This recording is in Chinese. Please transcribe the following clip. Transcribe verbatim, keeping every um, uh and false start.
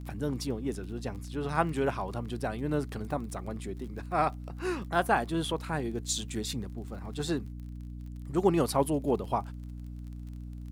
反正金融业者就是这样子，就是说他们觉得好，他们就这样，因为那是可能他们长官决定的。那再来就是说，它还有一个直觉性的部分，就是如果你有操作过的话，